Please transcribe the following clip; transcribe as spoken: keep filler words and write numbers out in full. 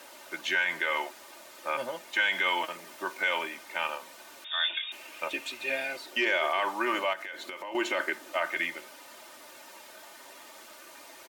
the Django, uh, uh-huh. Django and Grappelli kind of uh, gypsy jazz. Yeah, I really like that stuff. I wish I could I could even